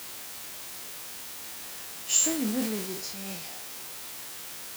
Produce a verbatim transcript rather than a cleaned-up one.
что нибудь для детей